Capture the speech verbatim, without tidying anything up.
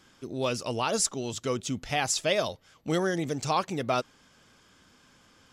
was a lot of schools go to pass-fail. We weren't even talking about